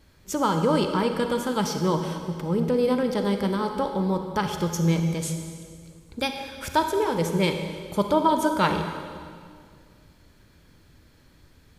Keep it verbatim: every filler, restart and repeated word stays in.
実は良い相方探しのポイントになるんじゃないかなと思ったひとつめです。で、ふたつめはですね、言葉遣い